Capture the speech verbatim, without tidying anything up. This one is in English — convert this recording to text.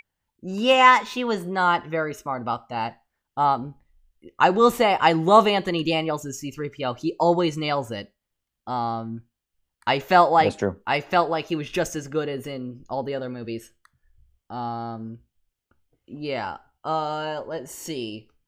Yeah, she was not very smart about that. Um, I will say, I love Anthony Daniels as C three P O. He always nails it. Um, I felt like That's true. I felt like he was just as good as in all the other movies. Um, yeah. Uh, let's see.